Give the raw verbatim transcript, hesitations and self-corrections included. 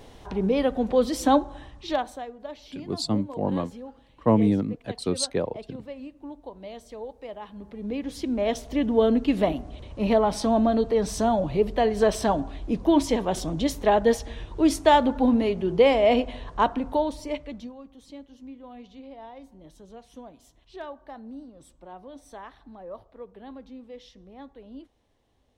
A primeira composição já saiu da China with some form of chromium exoskeleton. É que o veículo comece a operar no primeiro semestre do ano que vem. Em relação à manutenção, revitalização e conservação de estradas, o Estado, por meio do D R, aplicou cerca de oitocentos milhões de reais nessas ações. Já o Caminhos para Avançar, maior programa de investimento em